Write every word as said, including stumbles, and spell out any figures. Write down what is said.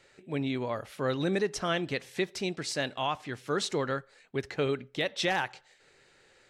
when you are. For a limited time, get fifteen percent off your first order with code GETJACK.